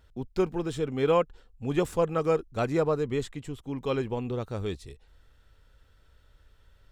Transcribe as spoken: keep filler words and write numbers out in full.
উত্তরপ্রদেশের মেরঠ, মুজফফরনগর, গাজিয়াবাদে বেশ কিছু স্কুল কলেজ বন্ধ রাখা হয়েছে।